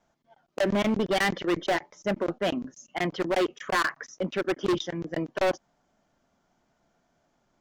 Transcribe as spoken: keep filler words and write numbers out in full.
but men began to reject simple things, and to write tracts, interpretations, and philosophical